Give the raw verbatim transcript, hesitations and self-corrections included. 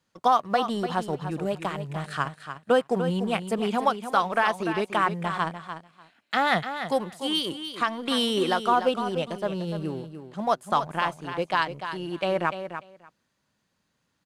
ก็ไม่ดีผสมอยู่ด้วยกันนะคะ โดยกลุ่มนี้เนี่ยจะมีทั้งหมด สอง ราศีด้วยกันนะคะอากลุ่มที่ทั้งดีแล้วก็ไม่ดีเนี่ยก็จะมีอยู่ทั้งหมด สอง ราศีด้วยกันที่ได้รับ